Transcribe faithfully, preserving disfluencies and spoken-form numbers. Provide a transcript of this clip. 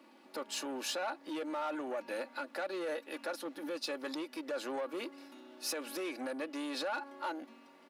tot susa je maluade ankari e kartu invece veliki da zuavi seus digne ne disa an